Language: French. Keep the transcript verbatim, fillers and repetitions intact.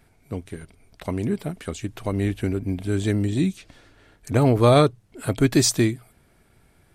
donc euh, trois minutes, hein, puis ensuite trois minutes une, une deuxième musique. Et là, on va un peu tester.